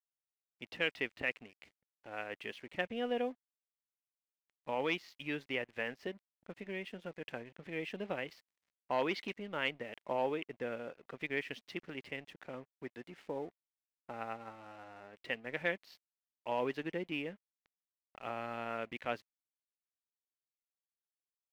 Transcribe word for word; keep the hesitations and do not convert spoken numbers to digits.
iterative technique. Uh, just recapping a little. Always use the advanced configurations of your target configuration device. Always keep in mind that always the configurations typically tend to come with the default uh, ten megahertz. Always a good idea uh, because